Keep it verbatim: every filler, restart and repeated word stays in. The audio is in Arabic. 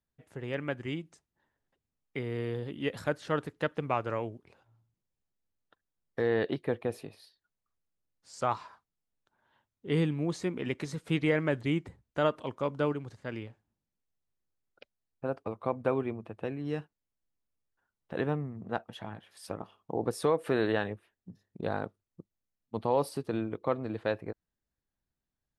في ريال مدريد، إيه، خد شارة الكابتن بعد راؤول. آه، ايكر كاسياس. صح. ايه الموسم اللي كسب فيه ريال مدريد ثلاث ألقاب دوري متتالية؟ ثلاث القاب دوري متتاليه تقريبا، لا مش عارف الصراحه، هو بس هو في يعني يعني متوسط القرن اللي فات كده.